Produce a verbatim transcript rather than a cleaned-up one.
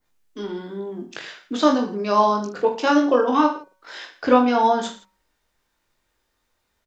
음. 우선은 보면 그렇게 하는 걸로 하고 그러면